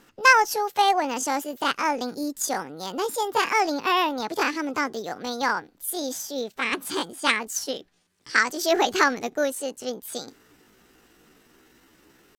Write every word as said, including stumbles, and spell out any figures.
闹出绯闻的时候是在二零一九年，但现在二零二二年，不晓得他们到底有没有继续发展下去。好，继续回到我们的故事剧情。